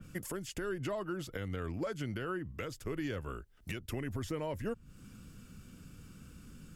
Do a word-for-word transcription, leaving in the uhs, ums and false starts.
French Terry joggers and their legendary best hoodie ever. Get twenty percent off your